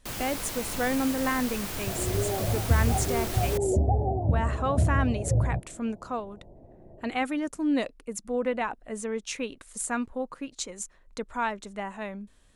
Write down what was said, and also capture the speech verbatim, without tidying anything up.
Beds were thrown on the landing faces of the grand staircase, where whole families crept from the cold, and every little nook is boarded up as a retreat for some poor creatures deprived of their home.